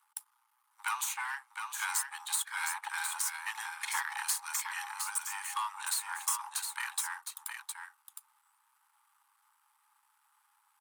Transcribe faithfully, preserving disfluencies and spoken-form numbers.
Belcher has been described as an imperious lesbian with a fondness for insulting banter.